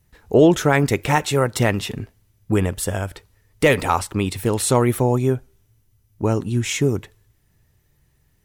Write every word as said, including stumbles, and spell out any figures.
All trying to catch your attention, Wynne observed. Don't ask me to feel sorry for you. Well, you should.